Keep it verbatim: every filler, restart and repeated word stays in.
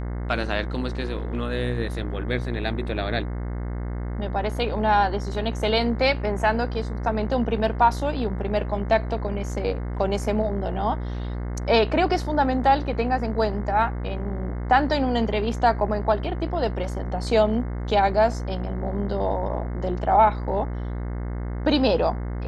para saber cómo es que uno debe desenvolverse en el ámbito laboral. Me parece una decisión excelente, pensando que es justamente un primer paso y un primer contacto con ese, con ese mundo, ¿no? Eh, creo que es fundamental que tengas en cuenta, en, tanto en una entrevista como en cualquier tipo de presentación que hagas en el mundo del trabajo, primero,